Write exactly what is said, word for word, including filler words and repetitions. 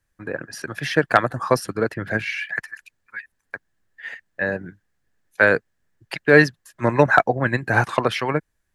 يعني بس ما فيش شركة عامة خاصة دلوقتي ما فيهاش حتة الكي بي آي. ف الكي بي ايز بتضمن لهم حقهم ان انت هتخلص شغلك